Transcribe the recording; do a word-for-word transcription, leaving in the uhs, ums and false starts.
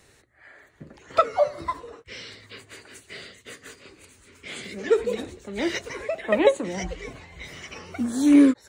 Come here. Come here, Savannah. You.